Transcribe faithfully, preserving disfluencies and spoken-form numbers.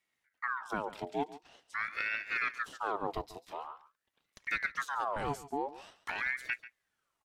Kredit für E-L T V-Untertitel. Da gibt es am besten